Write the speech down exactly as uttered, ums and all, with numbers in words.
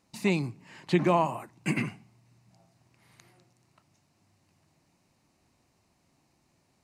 thing to God.